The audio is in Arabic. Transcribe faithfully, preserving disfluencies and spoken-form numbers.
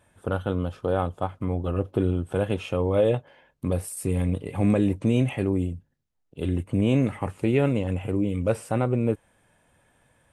الفراخ المشوية على الفحم، وجربت الفراخ الشواية. بس يعني هما الاتنين حلوين، الاتنين حرفيا يعني حلوين، بس انا بالنسبة